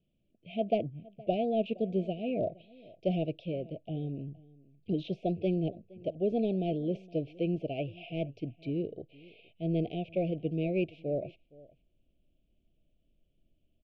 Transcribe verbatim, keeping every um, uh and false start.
had that biological desire to have a kid. Um, it was just something that, that wasn't on my list of things that I had to do. And then after I had been married for